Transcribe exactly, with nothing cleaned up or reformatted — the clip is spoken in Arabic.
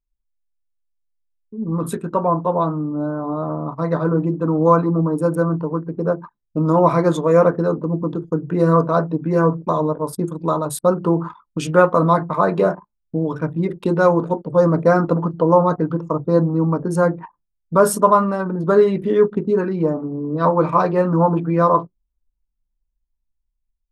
الموتوسيكل طبعًا، طبعًا آه، حاجة حلوة جدًا، وهو ليه مميزات زي ما أنت قُلت كده، إن هو حاجة صغيّرة كده أنت ممكن تدخل بيها وتعدّي بيها وتطلع على الرصيف وتطلع على الأسفلت ومش بيعطل معاك في حاجة، وخفيف كده وتحطه في أي مكان، أنت ممكن تطلّعه معاك البيت حرفيًا يوم ما تزهق. بس طبعًا بالنسبة لي في عيوب كتيرة ليه يعني، أول حاجة إن هو مش بيعرف